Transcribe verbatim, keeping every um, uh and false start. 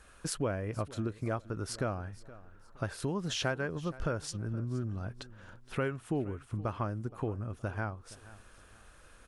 This way, after looking up at the sky, I saw the shadow of a person in the moonlight thrown forward from behind the corner of the house.